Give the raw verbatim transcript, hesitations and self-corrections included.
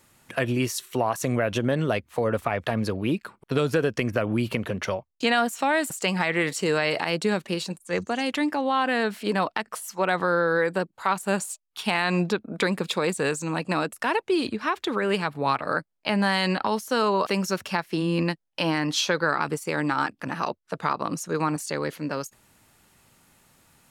at least flossing regimen, like four to five times a week. Those are the things that we can control. You know, as far as staying hydrated too, I, I do have patients say, but I drink a lot of, you know, X, whatever the processed canned drink of choices. And I'm like, no, it's got to be, you have to really have water. And then also things with caffeine and sugar obviously are not going to help the problem. So we want to stay away from those.